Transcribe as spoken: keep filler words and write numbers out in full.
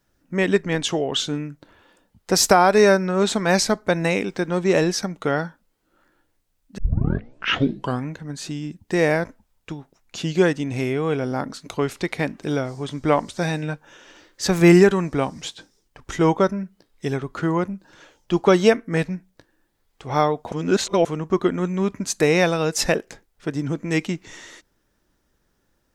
mere, lidt mere end to år siden, der startede jeg noget, som er så banalt, det er noget, vi alle sammen gør. To gange, kan man sige. Det er, at du kigger i din have, eller langs en grøftekant, eller hos en blomsterhandler, så vælger du en blomst. Du plukker den, eller du køber den. Du går hjem med den. Du har jo kunnet stå, for nu begynder nu, nu er den stage allerede talt, fordi nu er den ikke i